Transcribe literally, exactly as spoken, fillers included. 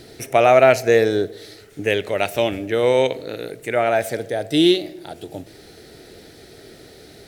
Palabras del, del corazón. Yo eh, quiero agradecerte a ti, a tu compañero.